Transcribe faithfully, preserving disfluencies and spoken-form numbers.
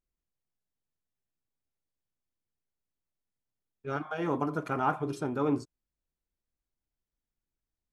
يا عم ايوه برضك انا عارف مدرسه سان داونز.